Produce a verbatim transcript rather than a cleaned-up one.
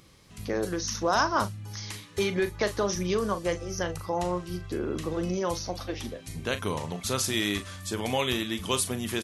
le soir. Et le quatorze juillet, on organise un grand vide-grenier en centre-ville. D'accord, donc ça c'est, c'est vraiment les, les grosses manifestations